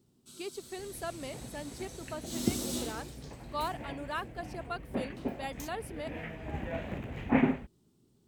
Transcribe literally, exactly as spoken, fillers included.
किछु फिल्मसबमे संक्षिप्त उपस्थितिक उपरान्त, कौर अनुराग कश्यपक फिल्म पेडलर्समे